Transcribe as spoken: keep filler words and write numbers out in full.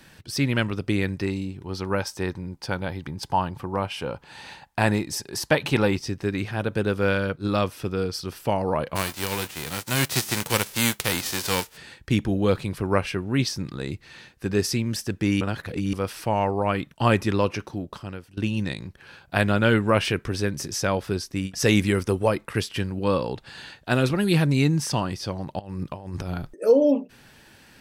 A senior member of the B N D was arrested and turned out he'd been spying for Russia. And it's speculated that he had a bit of a love for the sort of far-right ideology. And I've noticed in quite a few cases of people working for Russia recently that there seems to be a far-right ideological kind of leaning. And I know Russia presents itself as the saviour of the white Christian world. And I was wondering if you had any insight on, on, on that. All